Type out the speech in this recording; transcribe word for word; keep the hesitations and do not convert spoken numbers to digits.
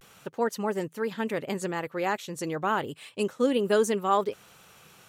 Supports more than three hundred enzymatic reactions in your body, including those involved in